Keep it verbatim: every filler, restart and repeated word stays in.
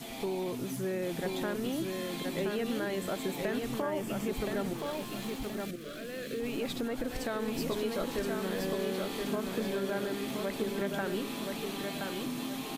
tu z graczami. Jedna jest asystentką i dwie programówki. Ale jeszcze najpierw chciałam wspomnieć o tym wątku związanym właśnie z graczami.